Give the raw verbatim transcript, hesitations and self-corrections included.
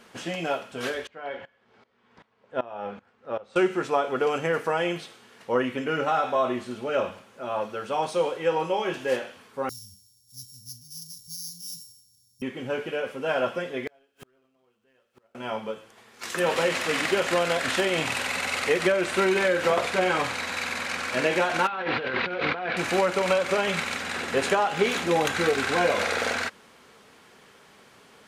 machine up to extract uh, uh, supers like we're doing here, frames, or you can do high bodies as well. Uh, there's also an Illinois depth frame. You can hook it up for that. I think they got it for Illinois depth right now, but still, basically, you just run that machine. It goes through there, drops down, and they got knives that are cutting back and forth on that thing. It's got heat going to it as well.